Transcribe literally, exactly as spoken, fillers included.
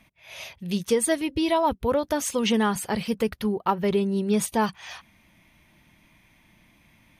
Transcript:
Vítěze vybírala porota složená z architektů a vedení města.